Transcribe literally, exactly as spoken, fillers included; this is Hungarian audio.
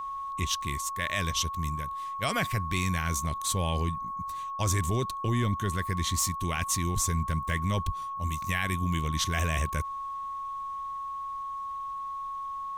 és készke, elesett minden. Ja, meg hát bénáznak, szóval, hogy azért volt olyan közlekedési szituáció szerintem tegnap, amit nyári gumival is le lehetett